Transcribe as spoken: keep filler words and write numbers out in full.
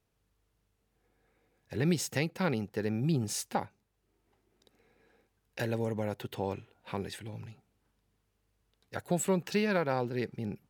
Eller misstänkte han inte det minsta? Eller var det bara total handlingsförlamning? Jag konfronterade aldrig min